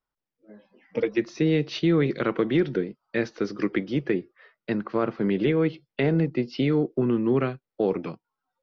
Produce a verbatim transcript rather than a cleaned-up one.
Tradicie ĉiuj rabobirdoj estas grupigitaj en kvar familioj ene de tiu ununura ordo.